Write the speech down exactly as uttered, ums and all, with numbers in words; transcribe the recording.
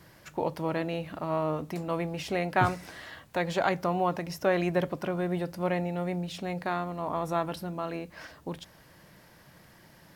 trošku otvorení uh, tým novým myšlienkám. Takže aj tomu, a takisto aj líder potrebuje byť otvorený novým myšlienkám. No a záver sme mali určite